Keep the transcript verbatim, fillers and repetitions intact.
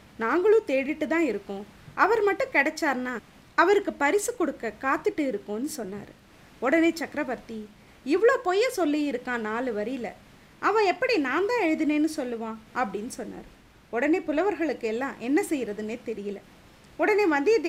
நாங்களும் தேடிட்டு தான் இருக்கோம். அவர் மட்டும் கிடைச்சார்னா அவருக்கு பரிசு கொடுக்க காத்துட்டு இருக்கோன்னு சொன்னார். உடனே சக்கரவர்த்தி, இவ்வளோ பொய்ய சொல்லி இருக்கான் நாலு வரியில், அவன் எப்படி நான் தான் எழுதினேன்னு சொல்லுவான் அப்படின்னு சொன்னார். உடனே புலவர்களுக்கு எல்லாம் என்ன செய்யறதுன்னே தெரியல. உடனே வந்தியத்தேவன்